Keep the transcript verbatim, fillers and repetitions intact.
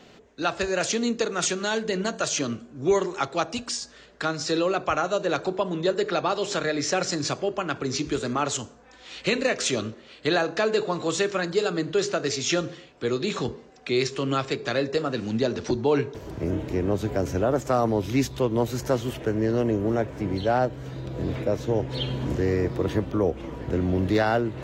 La Federación Internacional de Natación, World Aquatics, canceló la parada de la Copa Mundial de Clavados a realizarse en Zapopan a principios de marzo. En reacción, el alcalde Juan José Frangé lamentó esta decisión, pero dijo que esto no afectará el tema del Mundial de Fútbol. En que no se cancelara, estábamos listos, no se está suspendiendo ninguna actividad, en el caso de, por ejemplo, del Mundial.